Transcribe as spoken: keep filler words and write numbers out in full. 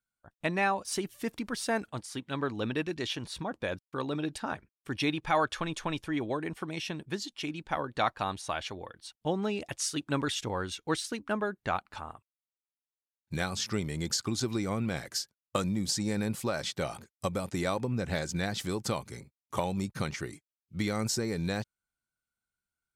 And now, save fifty percent on Sleep Number limited edition smart beds for a limited time. For J D Power twenty twenty-three award information, visit j d power dot com slash awards. Only at Sleep Number stores or sleep number dot com. Now streaming exclusively on Max, a new C N N flash doc about the album that has Nashville talking, Call Me Country. Beyonce and Nash.